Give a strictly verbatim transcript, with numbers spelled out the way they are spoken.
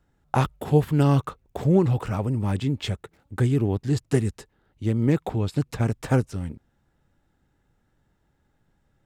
اکھ خوفناک خون ہوكھراون واجیٚنۍ چھكھ گیہ روتلِس تٔرِتھ ییٚمۍ مےٚ کھوژنہٕ تھرٕ تھرٕ ژٲنۍ ۔